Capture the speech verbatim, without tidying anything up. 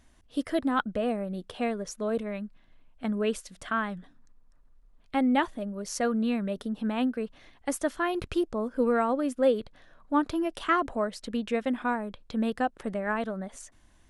He could not bear any careless loitering and waste of time. And nothing was so near making him angry as to find people who were always late wanting a cab horse to be driven hard to make up for their idleness.